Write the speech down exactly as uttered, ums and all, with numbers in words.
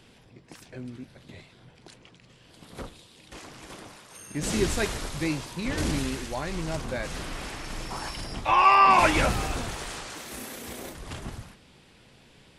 It's only a game. You see, it's like they hear me winding up that... Oh, yeah!